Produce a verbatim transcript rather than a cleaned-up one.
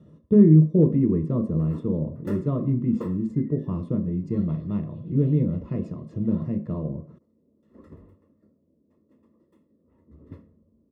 对于货币伪造者来说，伪造硬币其实是不划算的一件买卖哦，因为面额太小，成本太高哦。